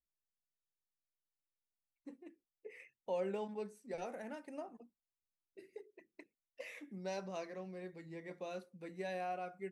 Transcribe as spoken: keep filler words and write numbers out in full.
Old homeworks यार है ना कितना। मैं भाग रहा हूँ मेरे भैया के पास, भैया यार आपकी